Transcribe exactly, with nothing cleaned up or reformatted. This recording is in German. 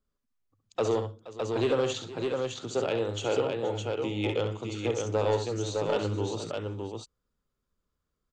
Also, also hat jeder Mensch, hat jeder Mensch trifft seine eigene Entscheidung, eine und Entscheidung die ähm, und die ähm, Konsequenzen daraus Konsequenzen müssen daraus einem müssen bewusst. einem bewusst